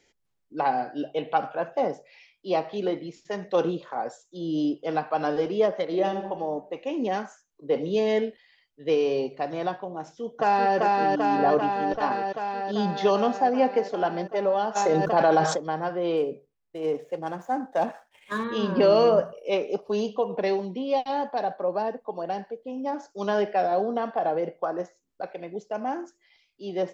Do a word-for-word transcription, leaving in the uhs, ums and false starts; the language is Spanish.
la, el pan francés. Y aquí le dicen torrijas. Y en la panadería serían como pequeñas, de miel, de canela con azúcar, azúcar y la original. Y yo no sabía que solamente lo hacen para la semana de, de Semana Santa. Ah. Y yo eh, fui y compré un día para probar, como eran pequeñas, una de cada una para ver cuál es la que me gusta más. Y después